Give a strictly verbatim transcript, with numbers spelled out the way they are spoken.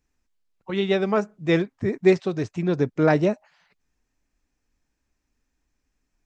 Oye, y además del- de, de estos destinos de playa,